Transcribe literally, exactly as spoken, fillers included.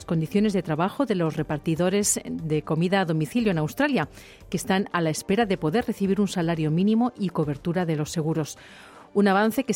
condiciones de trabajo de los repartidores de comida a domicilio en Australia, que están a la espera de poder recibir un salario mínimo y cobertura de los seguros. Un avance que